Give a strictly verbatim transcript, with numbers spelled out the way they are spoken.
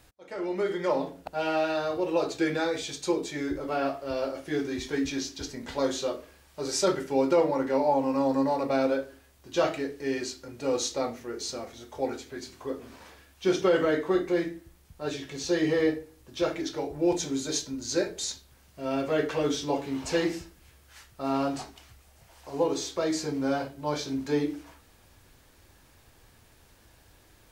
Okay, well, moving on, uh, what I'd like to do now is just talk to you about uh, a few of these features just in close-up. As I said before, I don't want to go on and on and on about it. The jacket is and does stand for itself. It's a quality piece of equipment. Just very, very quickly, as you can see here, the jacket's got water-resistant zips, uh, very close locking teeth, and a lot of space in there, nice and deep.